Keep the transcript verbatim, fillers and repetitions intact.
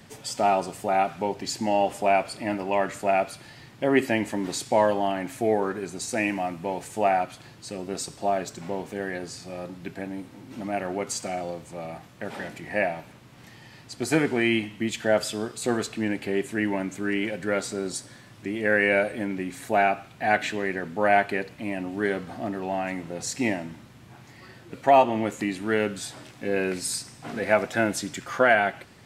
styles of flap, both the small flaps and the large flaps. Everything from the spar line forward is the same on both flaps, so this applies to both areas uh, depending, no matter what style of uh, aircraft you have. Specifically, Beechcraft Service Communique three one three addresses the area in the flap actuator bracket and rib underlying the skin. The problem with these ribs is they have a tendency to crack